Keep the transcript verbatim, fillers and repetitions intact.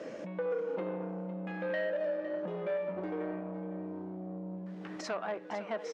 So I, I have